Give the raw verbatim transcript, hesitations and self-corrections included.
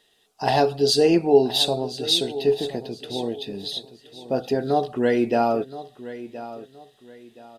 I have disabled some of the certificate authorities, but they're not grayed out.